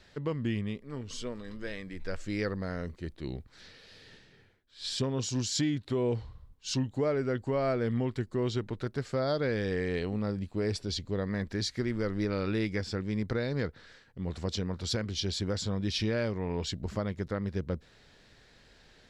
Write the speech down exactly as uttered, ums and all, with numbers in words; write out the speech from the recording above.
I bambini non sono in vendita, firma anche tu. Sono sul sito sul quale dal quale molte cose potete fare, una di queste sicuramente è iscrivervi alla Lega Salvini Premier, è molto facile, molto semplice, si versano dieci euro, lo si può fare anche tramite